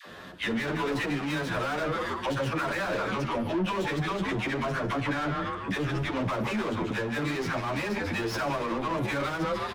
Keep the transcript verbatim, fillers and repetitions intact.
Y el miércoles en Unión a dar Osasuna Real, los conjuntos estos que quieren pasar página de sus últimos partidos, el derbi de San Mamés, del sábado los dos cierran